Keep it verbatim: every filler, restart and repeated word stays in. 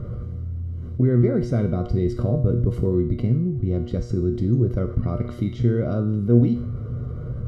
We are very excited about today's call, but before we begin, we have Jessie Ledoux with our product feature of the week.